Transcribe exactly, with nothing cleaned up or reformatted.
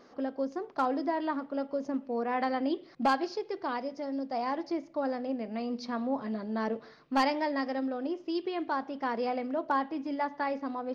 హక్కుల కోసం కౌలుదారుల హక్కుల కోసం పోరాడాలని భవిష్యత్తు కార్యాచరణను తయారు చేసుకోవాలని నిర్ణయించాము అని అన్నారు. వరంగల్ నగరంలోని సిపిఎం పార్టీ కార్యాలయంలో పార్టీ జిల్లా స్థాయి సమావేశం